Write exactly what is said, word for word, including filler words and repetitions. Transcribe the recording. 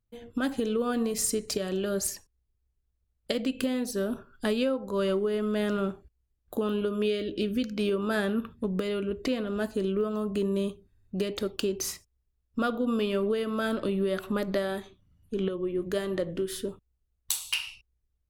ma kilwongo ni City Alos. Eddy Kenzo aye ogoyo wer meno kun lumyel i vidio man obedo lutino ma kilwongogi ni Ghetto Kids ma gumiyo wer man oywek mada i lobo Uganda ducu.